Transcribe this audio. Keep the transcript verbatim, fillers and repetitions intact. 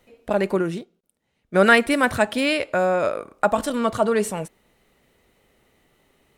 par l'écologie, mais on a été matraqués euh, à partir de notre adolescence.